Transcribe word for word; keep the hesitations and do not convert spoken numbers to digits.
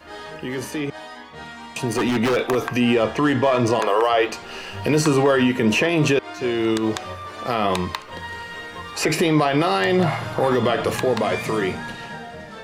You can see that you get with the uh, three buttons on the right, and this is where you can change it to um, sixteen by nine or go back to four by three.